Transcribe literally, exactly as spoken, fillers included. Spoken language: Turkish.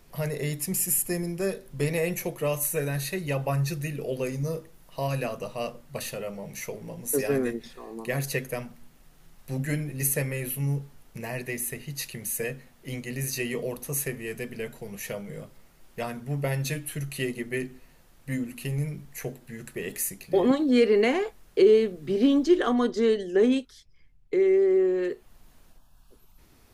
Hani eğitim sisteminde beni en çok rahatsız eden şey yabancı dil olayını hala daha başaramamış olmamız. Yani Çözememiş olmamız. gerçekten bugün lise mezunu neredeyse hiç kimse İngilizceyi orta seviyede bile konuşamıyor. Yani bu bence Türkiye gibi bir ülkenin çok büyük bir eksikliği. Onun yerine e, birincil amacı laik, e,